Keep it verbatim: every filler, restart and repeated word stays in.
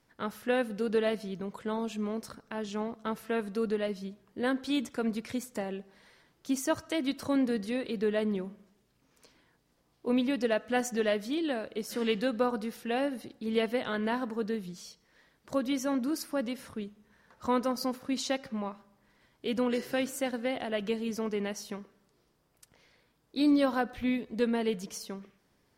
Un fleuve d'eau de la vie. Donc l'ange montre à Jean un fleuve d'eau de la vie, limpide comme du cristal, qui sortait du trône de Dieu et de l'agneau. Au milieu de la place de la ville et sur les deux bords du fleuve, il y avait un arbre de vie, produisant douze fois des fruits, rendant son fruit chaque mois, et dont les feuilles servaient à la guérison des nations. Il n'y aura plus de malédiction.